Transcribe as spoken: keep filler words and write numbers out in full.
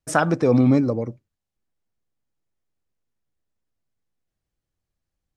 ساعات بتبقى مملة برضه.